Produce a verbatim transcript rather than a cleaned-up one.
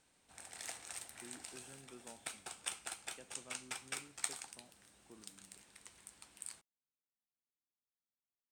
Rue Eugène Besançon, quatre-vingt-douze mille sept cents Colombes